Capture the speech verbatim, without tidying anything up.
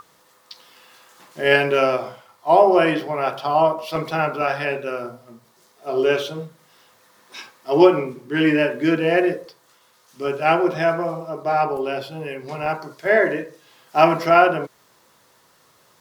And uh, always when I taught, sometimes I had uh, a lesson. I wasn't really that good at it, but I would have a, a Bible lesson, and when I prepared it, I would try to